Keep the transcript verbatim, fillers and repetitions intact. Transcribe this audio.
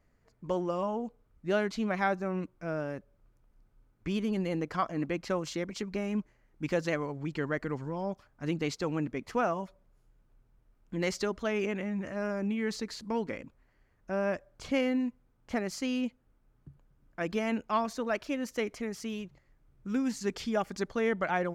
below the other team. I have them uh, beating in, in the in the Big twelve championship game because they have a weaker record overall. I think they still win the Big twelve, and they still play in in uh, New Year's Six bowl game. Uh, ten Tennessee. Again, also like Kansas State, Tennessee loses a key offensive player, but I don't